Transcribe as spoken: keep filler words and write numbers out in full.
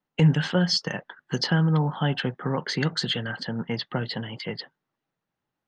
In the first step, the terminal hydroperoxy oxygen atom is protonated.